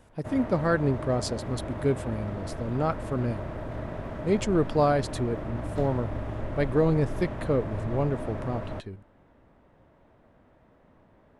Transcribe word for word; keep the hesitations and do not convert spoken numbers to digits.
I think the hardening process must be good for animals, though not for men. Nature replies to it in the former by growing a thick coat with wonderful promptitude.